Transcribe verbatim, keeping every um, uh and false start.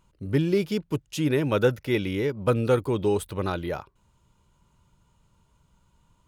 بلی کی پچی نے مدد کے لیے بندر کو دوست بنا لیا۔